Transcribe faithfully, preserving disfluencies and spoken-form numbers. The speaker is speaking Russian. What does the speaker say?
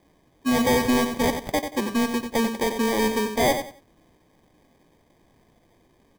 Мы должны просто приблизить конкретный результат.